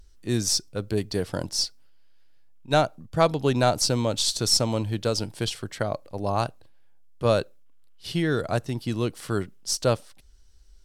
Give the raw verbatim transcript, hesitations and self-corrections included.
is a big difference. Not probably not so much to someone who doesn't fish for trout a lot, but here I think you look for stuff